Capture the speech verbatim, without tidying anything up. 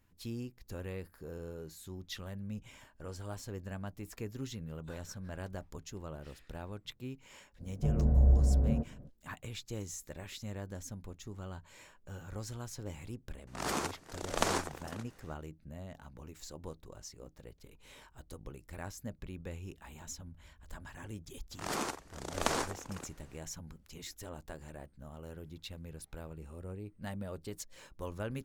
tí, ktoré e, sú členmi rozhlasovej dramatickej družiny, lebo ja som rada počúvala rozprávočky v nedeľu o ôsmej a ešte strašne rada som počúvala e, rozhlasové hry pre mládež, ktoré boli veľmi kvalitné a boli v sobotu asi o tretej. A to boli krásne príbehy a ja som, a tam hrali deti, vesnici, tak ja som tiež chcela tak hrať, no ale rodičia mi rozprávali horory, najmä otec bol veľmi